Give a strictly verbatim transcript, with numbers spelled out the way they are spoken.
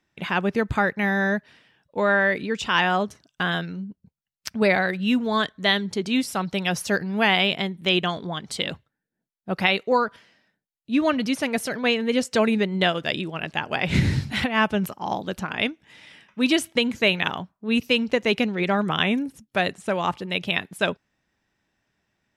have with your partner or your child, um, where you want them to do something a certain way and they don't want to. Okay. Or you want to do something a certain way and they just don't even know that you want it that way. That happens all the time. We just think they know. We think that they can read our minds, but so often they can't. So